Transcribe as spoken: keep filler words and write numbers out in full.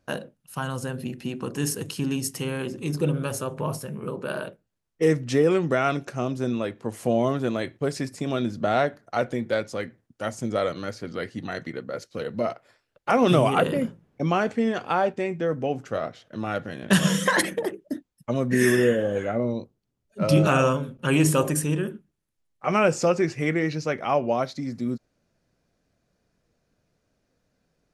uh, Finals M V P, but this Achilles tear is, is gonna mess up Boston real bad. If Jaylen Brown comes and like performs and like puts his team on his back, I think that's like that sends out a message like he might be the best player. But I don't know. Yeah. I think, in my opinion, I think they're both trash. In my opinion, like, I'm gonna be real. Like I don't. Uh, Do you, um, are you a Celtics hater? I'm not a Celtics hater. It's just like I'll watch these dudes